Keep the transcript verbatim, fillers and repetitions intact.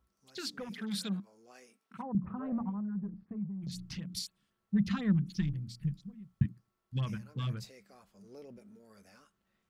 Let's just go through some called time-honored savings tips, retirement savings tips. What do you think? Love and it, I'm love it. Take off a little bit more of that,